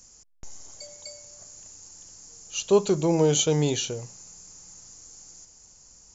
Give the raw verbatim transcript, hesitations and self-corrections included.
что ты думаешь о мише